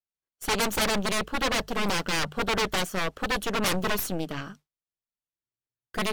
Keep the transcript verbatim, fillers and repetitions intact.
세겜 사람들이 포도밭으로 나가 포도를 따서 포도주로 만들었습니다. 그리고